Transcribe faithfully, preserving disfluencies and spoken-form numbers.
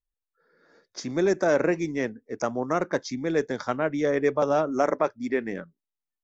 Tximeleta erreginen eta monarka tximeleten janaria ere bada larbak direnean.